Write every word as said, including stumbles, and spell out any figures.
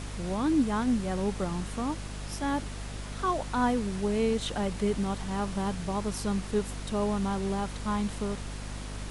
One young yellow-brown frog said, "How I wish I did not have that bothersome fifth toe on my left hind foot."